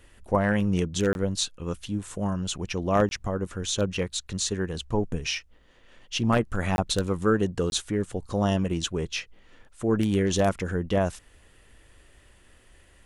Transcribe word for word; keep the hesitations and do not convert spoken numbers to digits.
requiring the observance of a few forms which a large part of her subjects considered as popish, she might perhaps have averted those fearful calamities which, forty years after her death,